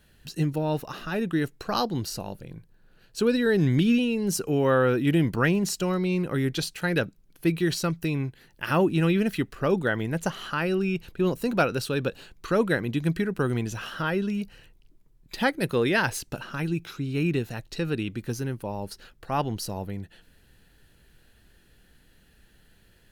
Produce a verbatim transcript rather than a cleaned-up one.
involve a high degree of problem solving. So whether you're in meetings or you're doing brainstorming or you're just trying to figure something out, you know, even if you're programming, that's a highly, people don't think about it this way, but programming, doing computer programming is a highly technical, yes, but highly creative activity because it involves problem solving.